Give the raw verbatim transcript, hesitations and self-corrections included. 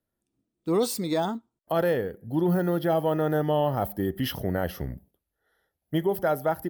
درست میگم؟ آره، گروه نوجوانان ما هفته پیش خونه‌شون بود. میگفت از وقتی